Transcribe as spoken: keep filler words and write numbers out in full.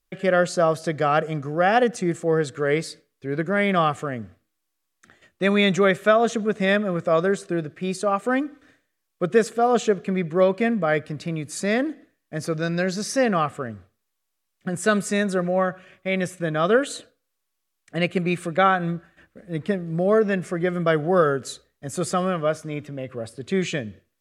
dedicate ourselves to God in gratitude for His grace through the grain offering. Then we enjoy fellowship with Him and with others through the peace offering. But this fellowship can be broken by continued sin, and so then there's a sin offering. And some sins are more heinous than others, and it can be forgotten, it can more than forgiven by words, and so some of us need to make restitution.